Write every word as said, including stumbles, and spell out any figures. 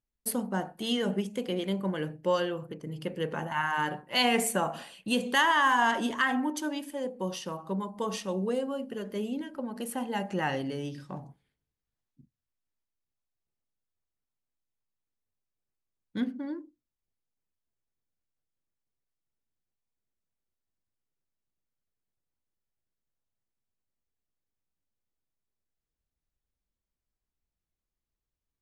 esos batidos, viste, que vienen como los polvos que tenés que preparar. Eso. Y está, y hay mucho bife de pollo, como pollo, huevo y proteína, como que esa es la clave, le dijo. Ujú.